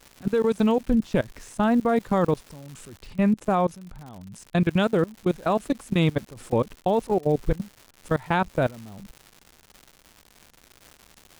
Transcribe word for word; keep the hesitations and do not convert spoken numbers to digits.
and there was an open check signed by Cardlestone for ten thousand pounds, and another, with Elphic's name at the foot, also open, for half that amount.